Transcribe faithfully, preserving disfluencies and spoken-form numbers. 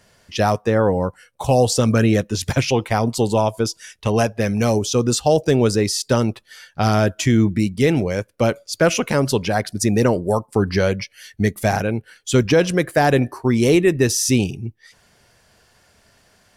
out there or call somebody at the special counsel's office to let them know. So this whole thing was a stunt uh, to begin with. But special counsel Jack Spazzini, they don't work for Judge McFadden. So Judge McFadden created this scene